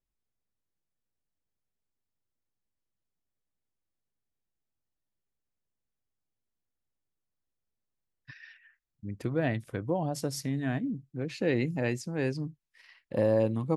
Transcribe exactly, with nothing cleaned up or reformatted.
Muito bem, foi bom o raciocínio, hein? Gostei, é isso mesmo. É, nunca